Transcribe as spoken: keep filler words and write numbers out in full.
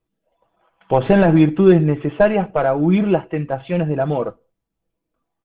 Poseen las virtudes necesarias para huir las tentaciones del amor.